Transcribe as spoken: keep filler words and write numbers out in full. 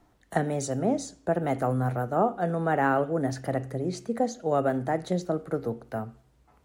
A més a més, permet al narrador enumerar algunes característiques o avantatges del producte.